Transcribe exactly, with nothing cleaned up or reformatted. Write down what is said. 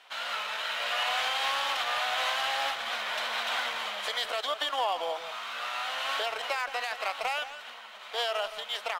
Sinistra due più nuovo, per ritardo destra tre, per sinistra